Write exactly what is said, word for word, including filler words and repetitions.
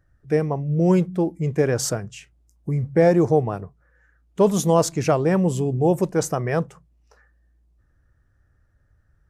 Tema muito interessante, o Império Romano. Todos nós que já lemos o Novo Testamento